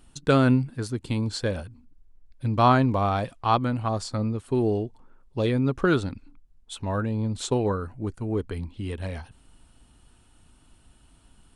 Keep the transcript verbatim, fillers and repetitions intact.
was done as the king said, and by and by Aben Hassan the fool lay in the prison, smarting and sore with the whipping he had had.